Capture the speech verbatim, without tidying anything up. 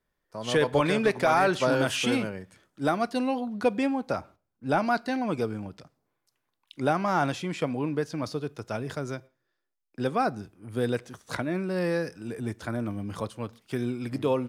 שבונים לקהל שהוא נשי, למה אתם לא מגבים אותה? למה אתם לא מגבים אותה? למה האנשים שאמורים בעצם לעשות את התהליך הזה לבד, ולהתחנן, להתחנן למחאות שמונות, לגדול,